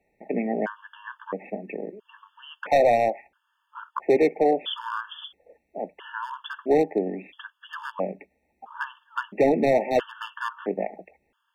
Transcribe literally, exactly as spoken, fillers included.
happening around the center. Cut off critical source of workers that don't know how to for that.